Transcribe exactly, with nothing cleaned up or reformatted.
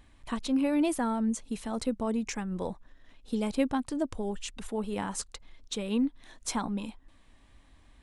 Catching her in his arms, he felt her body tremble. He led her back to the porch before he asked, "Jane, tell me,